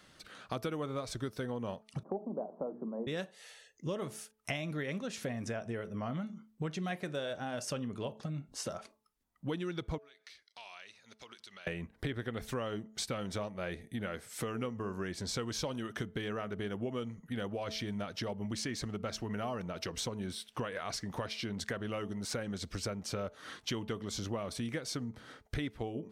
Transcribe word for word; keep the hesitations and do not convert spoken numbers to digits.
I don't know whether that's a good thing or not. Talking about social media, a lot of angry English fans out there at the moment. What do you make of the uh, Sonia McLaughlin stuff? When you're in the public eye and the public domain, people are going to throw stones, aren't they? You know, for a number of reasons. So with Sonia, it could be around her being a woman. You know, why is she in that job? And we see some of the best women are in that job. Sonia's great at asking questions. Gabby Logan, the same as a presenter. Jill Douglas as well. So you get some people